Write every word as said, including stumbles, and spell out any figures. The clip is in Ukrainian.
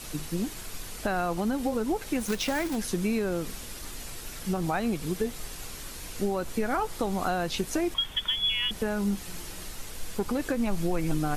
Вони були ну, такі звичайні собі нормальні люди. От, і раптом, чи цей покликання воїна,